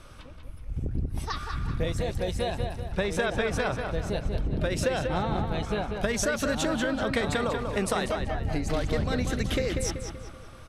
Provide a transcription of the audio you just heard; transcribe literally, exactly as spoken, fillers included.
Paisa, paisa, paisa, paisa, paisa, paisa for the children. Okay, chalo, inside. He's like, give money to the kids.